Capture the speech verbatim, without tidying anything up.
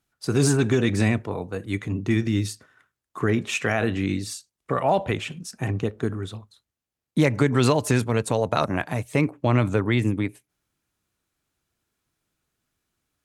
So this is a good example that you can do these great strategies for all patients and get good results. Yeah, good results is what it's all about. And I think one of the reasons we've